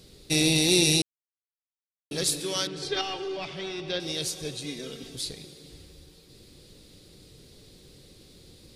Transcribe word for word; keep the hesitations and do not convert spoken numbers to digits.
لست أنسى وحيدا يستجير الحسين.